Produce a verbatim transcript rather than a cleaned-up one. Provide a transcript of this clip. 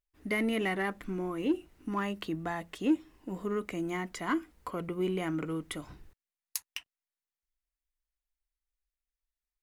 Daniel Arap Moi, Mwai Kibaki, Uhuru Kenyatta kod William Ruto.